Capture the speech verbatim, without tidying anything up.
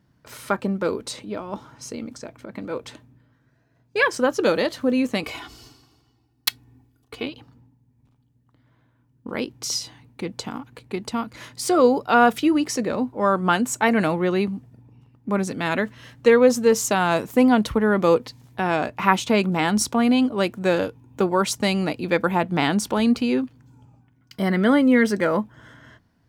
fucking boat, y'all. Same exact fucking boat. Yeah, so that's about it. What do you think? Okay. Right. Good talk. Good talk. So uh, a few weeks ago, or months, I don't know, really, what does it matter? There was this uh, thing on Twitter about uh, hashtag mansplaining, like the, the worst thing that you've ever had mansplained to you. And a million years ago,